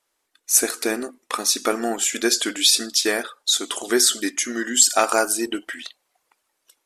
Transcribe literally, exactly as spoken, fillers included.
Certaines, principalement au sud-est du cimetière, se trouvaient sous des tumulus arasés depuis.